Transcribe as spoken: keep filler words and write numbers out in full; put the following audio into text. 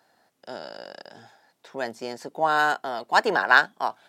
呃，突然之间是瓜呃瓜地马拉哦，